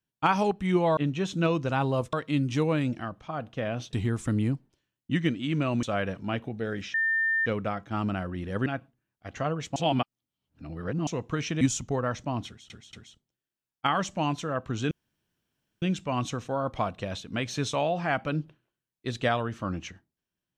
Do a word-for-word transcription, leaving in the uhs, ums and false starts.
I hope you are, and just know that I love enjoying our podcast to hear from you. You can email me at michael berry show dot com, and I read every night. I try to respond. You know, we're also appreciative you support our sponsors. Our sponsor, our presenting sponsor for our podcast, it makes this all happen, is Gallery Furniture.